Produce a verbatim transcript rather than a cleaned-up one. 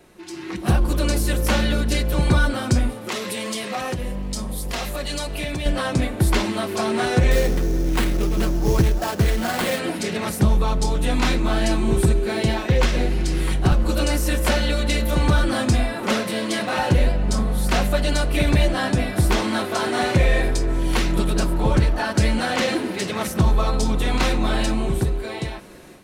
Окутаны сердца людей туманами, вроде не болит, но став одинокими нами, словно фонари. Тут находит адреналин, видимо снова будем мы, моя музыка, я и ты. Окутаны сердца людей туманами, вроде не болит, но став одинокими нами, словно фонари. Тут туда входит адреналин, видимо снова будем мы, моя музыка.